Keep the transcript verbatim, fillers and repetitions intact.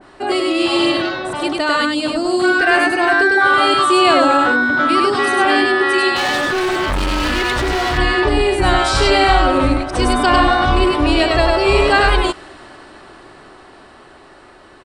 Скитание блуд, разврату мое тело, ведут свою девушку, девчонки замшелых в тисках, их метах и коней.